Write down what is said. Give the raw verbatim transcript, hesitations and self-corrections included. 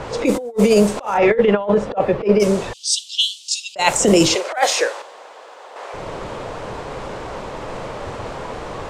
People were being fired and all this stuff if they didn't succumb to the vaccination pressure.